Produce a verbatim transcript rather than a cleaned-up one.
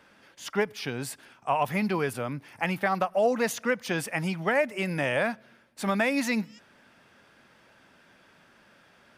scriptures of Hinduism, and he found the oldest scriptures, and he read in there some amazing